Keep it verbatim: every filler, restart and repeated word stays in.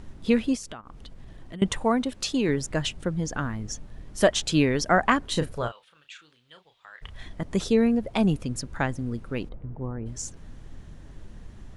Here he stopped, and a torrent of tears gushed from his eyes. Such tears are apt to flow from a truly noble heart at the hearing of anything surprisingly great and glorious.